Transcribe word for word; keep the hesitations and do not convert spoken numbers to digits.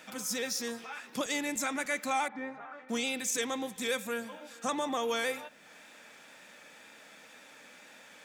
Position, putting in time like I clocked it. We ain't the same, I move different. I'm on my way.